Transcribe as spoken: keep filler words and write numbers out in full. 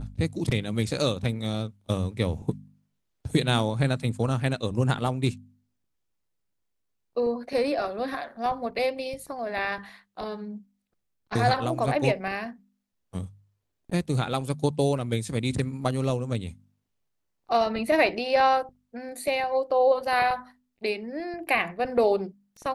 Thế cụ thể là mình sẽ ở thành ở kiểu huyện nào hay là thành phố nào hay là ở luôn Hạ Long đi? Ừ, thế thì ở luôn Hạ Long một đêm đi, xong rồi là ờm, ở Từ Hạ Hạ Long cũng Long có ra bãi Cô biển mà. ờ. Thế từ Hạ Long ra Cô Tô là mình sẽ phải đi thêm bao nhiêu lâu nữa mày nhỉ? Ờ, mình sẽ phải đi ờ, ừm, xe ô tô ra đến cảng Vân Đồn, xong